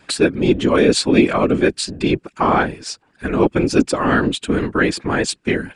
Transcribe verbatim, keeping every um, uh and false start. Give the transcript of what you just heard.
looks at me joyously out of its deep eyes, and opens its arms to embrace my spirit.